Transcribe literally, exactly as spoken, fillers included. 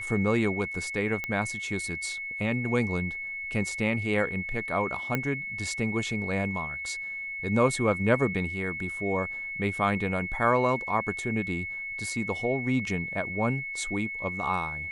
familiar with the state of Massachusetts and New England can stand here and pick out a hundred distinguishing landmarks, and those who have never been here before may find an unparalleled opportunity to see the whole region at one sweep of the eye.